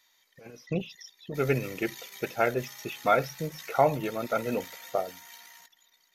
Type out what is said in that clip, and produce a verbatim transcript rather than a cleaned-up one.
Wenn es nichts zu gewinnen gibt, beteiligt sich meistens kaum jemand an den Umfragen.